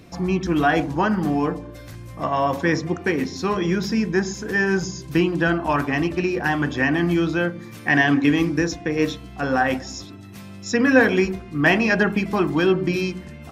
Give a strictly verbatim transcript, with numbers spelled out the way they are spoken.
me to like one more uh, Facebook page. So you see, this is being done organically. I'm a genuine user and I'm giving this page a like. Similarly, many other people will be